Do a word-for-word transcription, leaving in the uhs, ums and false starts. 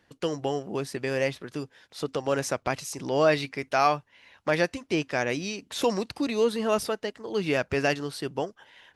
tão bom, vou ser bem honesto pra tu. Não sou tão bom nessa parte assim, lógica e tal. Mas já tentei, cara. E sou muito curioso em relação à tecnologia. Apesar de não ser bom,